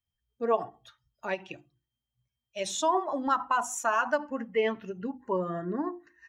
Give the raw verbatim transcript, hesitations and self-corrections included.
Pronto, aqui, ó. É só uma passada por dentro do pano,